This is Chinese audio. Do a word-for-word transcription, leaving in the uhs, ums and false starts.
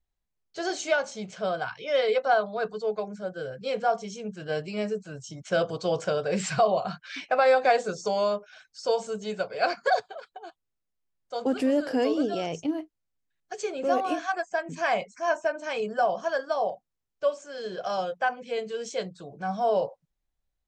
就是需要骑车啦，因为要不然我也不坐公车的人。你也知道，急性子的应该是指骑车不坐车的，你知道吗？要不然又开始说说司机怎么样。总我觉得之就是，总之就是，可以耶，因为而且你知道吗？不因他的三菜，他的三菜一肉，他的肉都是呃当天就是现煮，然后